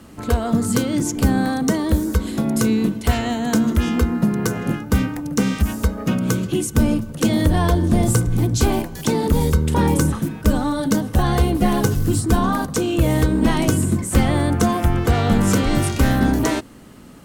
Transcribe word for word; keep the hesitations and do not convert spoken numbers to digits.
Claus is coming to town. He's making a list and checking it twice. Gonna find out who's naughty and nice. Santa Claus is coming.